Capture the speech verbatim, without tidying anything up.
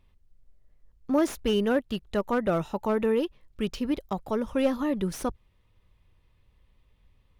মই স্পেইনৰ টিকটকৰ দৰ্শকৰ দৰেই পৃথিৱীত অকলশৰীয়া হোৱাৰ দুঃস্বপ্ন